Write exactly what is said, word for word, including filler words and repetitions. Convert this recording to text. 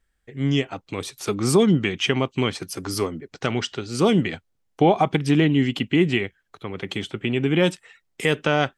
не относится к зомби, чем относится к зомби. Потому что зомби, по определению Википедии, кто мы такие, чтобы ей не доверять, это